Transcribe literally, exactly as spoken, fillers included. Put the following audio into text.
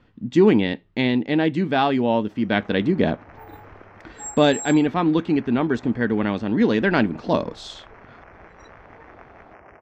doing it, and, and I do value all the feedback that I do get. But, I mean, if I'm looking at the numbers compared to when I was on Relay, they're not even close.